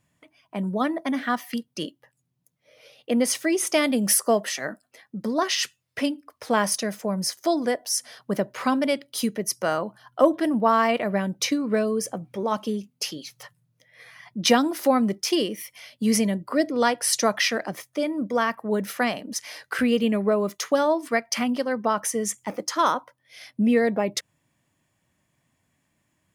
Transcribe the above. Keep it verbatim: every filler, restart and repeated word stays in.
and one and a half feet deep. In this freestanding sculpture, blush pink plaster forms full lips with a prominent cupid's bow, open wide around two rows of blocky teeth. Jung formed the teeth using a grid-like structure of thin black wood frames, creating a row of twelve rectangular boxes at the top, mirrored by